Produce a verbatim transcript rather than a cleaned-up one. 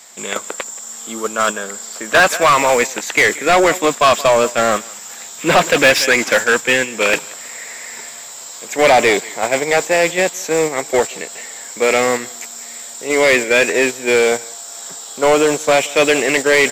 You know, you would not know. See, that's why I'm always so scared, because I wear flip-flops all the time. Not the best thing to herp in, but it's what I do. I haven't got tagged yet, so I'm fortunate. But, um, anyways, that is the northern slash southern intergrade